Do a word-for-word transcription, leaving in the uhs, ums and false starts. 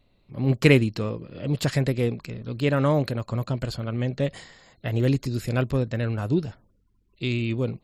un crédito. Hay mucha gente que, que lo quiera o no, aunque nos conozcan personalmente, a nivel institucional puede tener una duda. Y bueno,